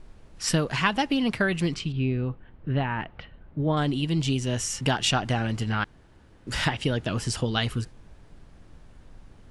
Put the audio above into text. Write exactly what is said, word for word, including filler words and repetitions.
So have that be an encouragement to you that, one, even Jesus got shot down and denied. I feel like that was his whole life, was